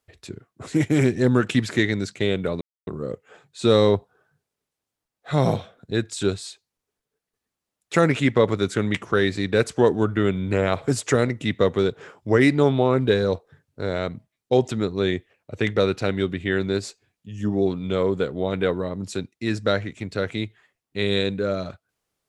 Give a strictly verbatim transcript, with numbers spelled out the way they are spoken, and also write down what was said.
Me too. Emmerich keeps kicking this can down the road. So, oh, it's just trying to keep up with it's going to be crazy. That's what we're doing now, is trying to keep up with it. Waiting on Wan'Dale. Um, ultimately, I think by the time you'll be hearing this, you will know that Wan'Dale Robinson is back at Kentucky. And uh,